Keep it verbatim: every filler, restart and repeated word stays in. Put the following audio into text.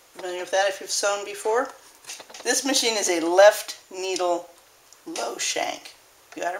Familiar with that if you've sewn before? This machine is a left needle low shank. You got to